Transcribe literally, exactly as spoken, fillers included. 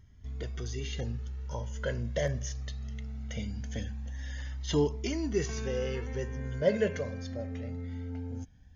deposition of condensed thin film. So in this way, with magnetron sputtering,